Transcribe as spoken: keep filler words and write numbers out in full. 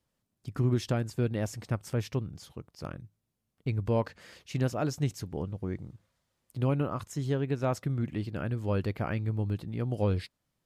Die Grübelsteins würden erst in knapp zwei Stunden zurück sein. Ingeborg schien das alles nicht zu beunruhigen. Die neunundachtzigjährige saß gemütlich in eine Wolldecke eingemummelt in ihrem Rollstuhl.